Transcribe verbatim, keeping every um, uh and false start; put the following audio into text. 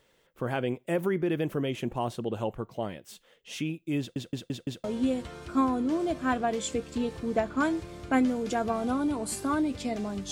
for having every bit of information possible to help her clients. She is is is is, is کانون پرورش فکری کودکان و نوجوانان استان کرمانشاه